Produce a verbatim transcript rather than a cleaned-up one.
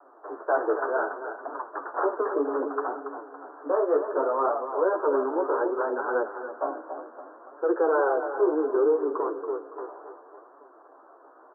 言ったんですが、その時に来月からは親子の妹始まりの話、それからついに除霊に行こう。